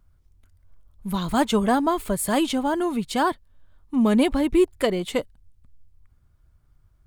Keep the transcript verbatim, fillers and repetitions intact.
વાવાઝોડામાં ફસાઈ જવાનો વિચાર મને ભયભીત કરે છે.